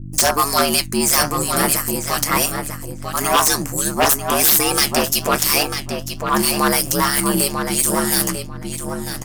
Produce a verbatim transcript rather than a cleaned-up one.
जब मैले बिजा भुइँमा झारी पठाए अनि अझ भुलवश त्यसैमा टेकी पठाए अनि मलाई ग्लानीले मलाई रोल्न